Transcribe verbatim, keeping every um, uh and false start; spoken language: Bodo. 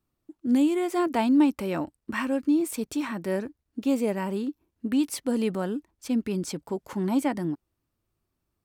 नैरोजा दाइन मायथाइयाव भारतनि सेथि हादोर गेजेरारि बीच भलीबल चैम्पियनशिपखौ खुंनाय जादोंमोन।